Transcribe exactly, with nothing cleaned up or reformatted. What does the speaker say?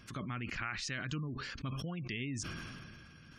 We've got Matty Cash there. I don't know. My point is,